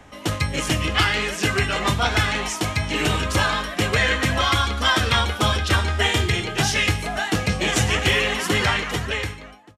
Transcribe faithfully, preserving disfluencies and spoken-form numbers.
It's in the eyes, the rhythm of our lives. You talk the way we walk, all love for jumping in the street. It's the games we like to play.